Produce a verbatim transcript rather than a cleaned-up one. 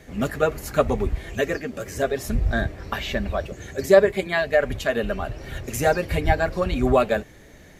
መክበብ ስከበቡኝ ነገር ግን በእግዚአብሔር ስም አሸንፋቸው እግዚአብሔር ከኛ ጋር ብቻ አይደለም ማለት እግዚአብሔር ከኛ ጋር ከሆነ ይዋጋል